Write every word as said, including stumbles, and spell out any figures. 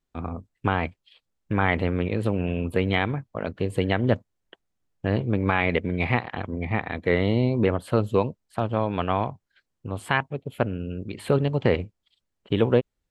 Ờ, mài mài thì mình sẽ dùng giấy nhám á, gọi là cái giấy nhám Nhật. Đấy, mình mài để mình hạ mình hạ cái bề mặt sơn xuống sao cho mà nó nó sát với cái phần bị xước nhất có thể. Thì lúc đấy